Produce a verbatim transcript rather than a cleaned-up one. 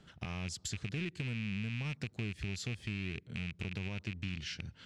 А з психоделіками нема такої філософії продавати більше.